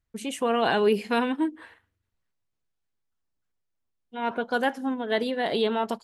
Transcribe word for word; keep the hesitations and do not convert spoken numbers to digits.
مشيش وراه قوي فاهمة. معتقداتهم غريبة، هي معتقدات